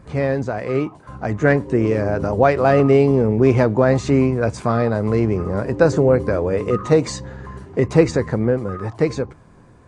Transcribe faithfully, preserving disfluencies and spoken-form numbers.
Cans I ate. I drank the, uh, the white lightning and we have guanxi, that's fine, I'm leaving. You know, it doesn't work that way. It takes, it takes a commitment. It takes a